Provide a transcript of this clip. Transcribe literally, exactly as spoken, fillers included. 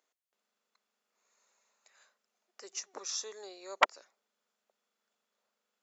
ты чепушильный епта